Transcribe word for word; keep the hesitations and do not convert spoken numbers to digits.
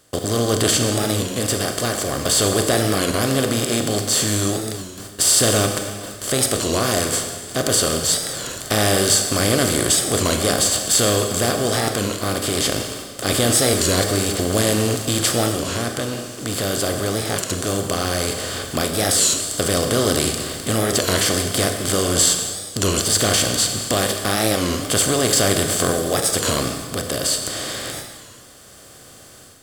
a little additional money into that platform. So with that in mind, I'm going to be able to set up Facebook Live episodes as my interviews with my guests. So that will happen on occasion. I can't say exactly when each one will happen because I really have to go by my guests' availability in order to actually get those those discussions. But I am just really excited for what's to come with this.